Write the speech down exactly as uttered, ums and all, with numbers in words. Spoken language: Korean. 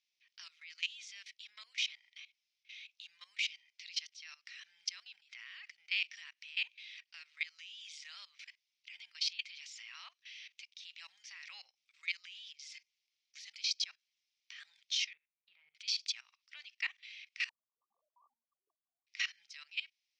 A release of emotion. emotion 들으셨죠? 감정입니다. 근데 그 앞에 a release of 라는 것이 들렸어요. 특히 명사로 release 무슨 뜻이죠? 방출이라는 뜻이죠. 그러니까 감, 감정의